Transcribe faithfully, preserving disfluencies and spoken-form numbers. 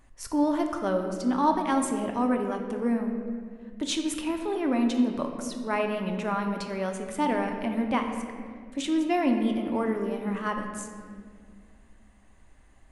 School had closed, and all but Elsie had already left the room, but she was carefully arranging the books, writing and drawing materials, et cetera in her desk, for she was very neat and orderly in her habits.